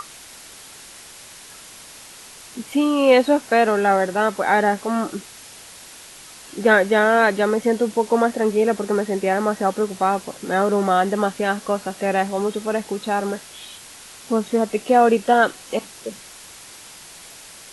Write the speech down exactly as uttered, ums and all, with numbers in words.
Sí, eso espero, la verdad. Pues ahora es como ya, ya, ya me siento un poco más tranquila porque me sentía demasiado preocupada, pues me abrumaban demasiadas cosas. Te agradezco mucho por escucharme. Pues fíjate que ahorita, este,